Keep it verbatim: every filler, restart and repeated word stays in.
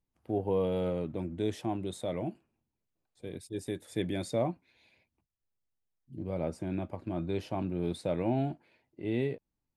pour euh, donc deux chambres de salon. C'est c'est- c'est- c'est bien ça. Voilà, c'est un appartement, deux chambres de salon.